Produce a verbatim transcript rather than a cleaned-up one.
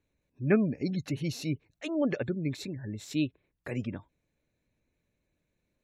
ꯅꯪꯅ ꯑꯩꯒꯤ ꯆꯍꯤꯁꯤ ꯑꯩꯉꯣꯟꯗ ꯑꯗꯨꯝ ꯅꯤꯡꯁꯤꯡꯍꯜꯂꯤꯁꯤ ꯀꯔꯤꯒꯤꯅꯣ?